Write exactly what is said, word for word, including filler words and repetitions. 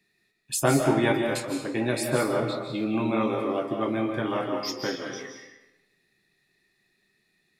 Están cubiertas con pequeñas cerdas y un número de relativamente largos pelos.